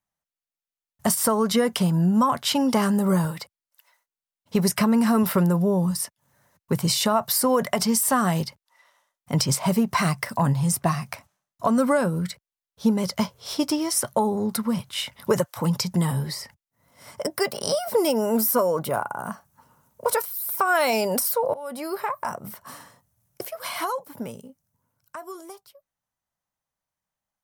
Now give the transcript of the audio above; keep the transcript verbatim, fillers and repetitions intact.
A soldier came marching down the road. He was coming home from the wars, with his sharp sword at his side and his heavy pack on his back. On the road, he met a hideous old witch with a pointed nose. "Good evening, soldier. What a fine sword you have. If you help me, I will let you..."